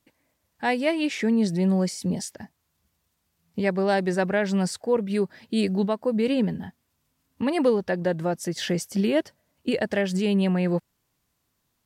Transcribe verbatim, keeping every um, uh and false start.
А я еще не сдвинулась с места. Я была обезображена скорбью и глубоко беременна. Мне было тогда двадцать шесть лет, и от рождения моего